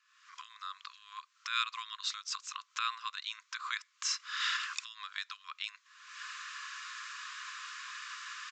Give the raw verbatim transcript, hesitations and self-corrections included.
omnämnd, och där drar man slutsatsen att den hade inte skett om vi då inte